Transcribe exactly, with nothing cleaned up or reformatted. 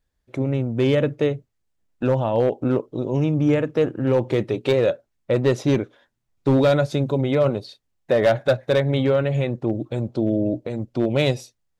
que uno invierte los aho- lo, uno invierte lo que te queda. Es decir, tú ganas cinco millones, te gastas tres millones en tu, en tu, en tu mes